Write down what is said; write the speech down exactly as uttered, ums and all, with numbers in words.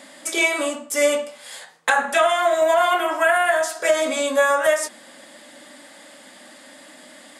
Give me dick. I don't wanna rush, baby girl, let's